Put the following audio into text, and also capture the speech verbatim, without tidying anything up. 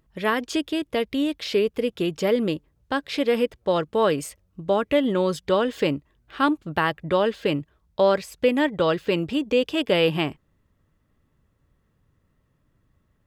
राज्य के तटीय क्षेत्र के जल में पक्षरहित porpoise, bottlenose dolphin, humpback dolphin और स्पिनर डॉल्फ़िन भी देखे गए हैं।